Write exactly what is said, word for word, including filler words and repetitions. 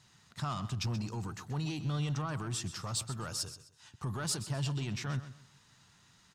Come to join the over twenty-eight million drivers who trust Progressive. Progressive Casualty Insurance